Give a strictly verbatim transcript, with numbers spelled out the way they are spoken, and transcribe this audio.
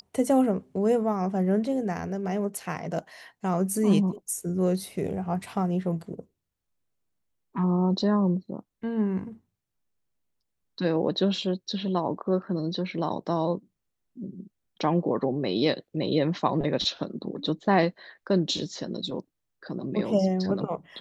他叫什么我也忘了，反正这个男的蛮有才的，然后自己嗯，作词作曲，然后唱那首歌。啊，这样子。嗯，对，我就是就是老歌，可能就是老到嗯张国荣、梅艳梅艳芳那个程度，就再更之前的就可能没 OK，有真的。我懂。